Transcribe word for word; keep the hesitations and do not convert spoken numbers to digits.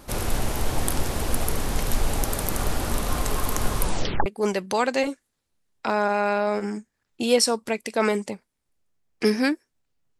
algún deporte, am, y eso prácticamente. Ujú.